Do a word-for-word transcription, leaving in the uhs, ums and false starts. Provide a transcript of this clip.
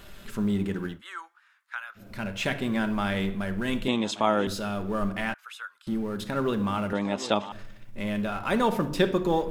for me to get a review, kind of kind of checking on my, my ranking as far as uh, where I'm at for certain keywords, kind of really monitoring that stuff. And uh, I know from typical